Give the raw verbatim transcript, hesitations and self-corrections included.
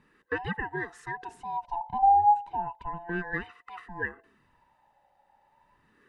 I never was so deceived in anyone's character in my life before.